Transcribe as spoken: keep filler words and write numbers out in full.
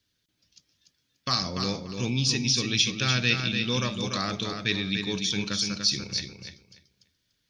Paolo promise di sollecitare il loro avvocato per il ricorso in Cassazione.